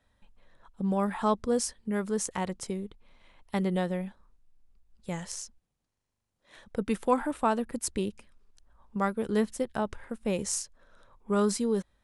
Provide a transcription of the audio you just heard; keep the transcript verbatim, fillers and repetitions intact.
a more helpless, nerveless attitude, and another, yes. But before her father could speak, Margaret lifted up her face, rosy with